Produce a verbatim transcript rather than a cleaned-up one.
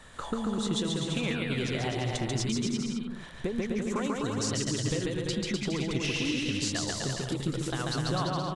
Close his own hair he has added to his music. Benjamin Franklin said it was better to teach a boy to shave himself than to give him a thousand dollars.